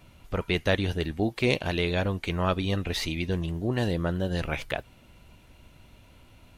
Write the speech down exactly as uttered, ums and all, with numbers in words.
Propietarios del buque alegaron que no habían recibido ninguna demanda de rescate.